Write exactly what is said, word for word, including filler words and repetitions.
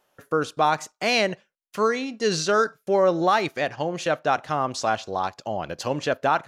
first box and free dessert for life at homechef dot com slash locked on. That's homechef dot